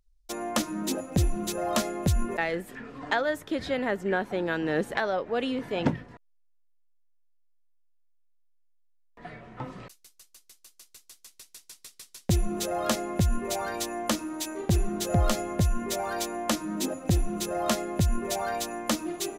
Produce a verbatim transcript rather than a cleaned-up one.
Guys, Ella's kitchen has nothing on this. Ella, what do you think?